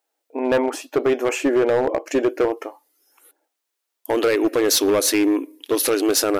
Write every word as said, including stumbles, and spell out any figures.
nemusí to být vaší vinou a přijdete o to. Ondrej, úplne súhlasím. Dostali sme sa na